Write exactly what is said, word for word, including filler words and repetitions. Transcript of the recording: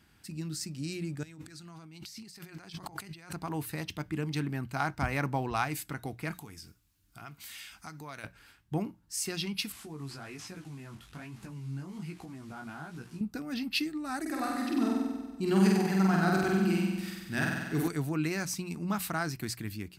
conseguindo seguir e ganha o peso novamente. Sim, isso é verdade para qualquer dieta, para low fat, para pirâmide alimentar, para Herbalife, para qualquer coisa. Tá? Agora, bom, se a gente for usar esse argumento para então não recomendar nada, então a gente larga, larga de mão e não recomenda mais nada para ninguém, né? Eu vou, eu vou ler assim uma frase que eu escrevi aqui.